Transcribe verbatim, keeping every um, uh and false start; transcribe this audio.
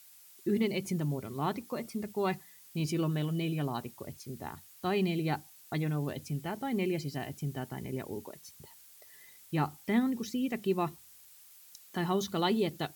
yhden etsintämuodon laatikkoetsintäkoe, niin silloin meillä on neljä laatikkoetsintää, tai neljä ajoneuvoetsintää, tai neljä sisäetsintää, tai neljä ulkoetsintää. Ja tämä on niin kuin siitä kiva tai hauska laji, että